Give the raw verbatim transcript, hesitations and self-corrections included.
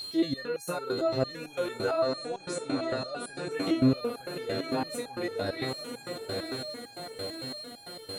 ಎರಡ್ ಸಾವಿರದ ಹದಿಮೂರರಿಂದ ಫೋರ್ಬ್ಸ್ ಇಂಡಿಯಾದ ಸೆಲೆಬ್ರಿಟಿ ನೂರರ ಪಟ್ಟಿಯಲ್ಲಿ ಕಾಣಿಸಿಕೊಂಡಿದ್ದಾರೆ.